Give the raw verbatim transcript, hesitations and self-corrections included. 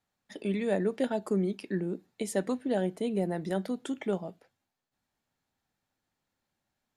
eut lieu à l'Opéra-Comique le et sa popularité gagna bientôt toute l'Europe.